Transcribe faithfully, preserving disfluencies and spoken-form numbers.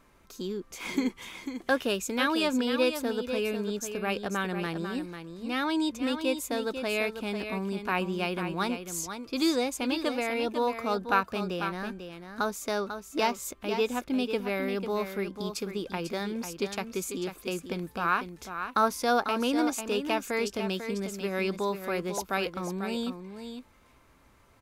Cute. Okay, so now okay, we have so made it so the player so needs the right amount of money. Amount of money. Now I need to now make it so the player so can player only can buy the only item buy once. once. To do this, to I make do a variable, a variable called Bopandana. Also, also, yes, I did have to make, a, variable make a variable for each of the items, items to check to see if they've been bought. Also, also, I made a mistake at first of making this variable for the sprite only.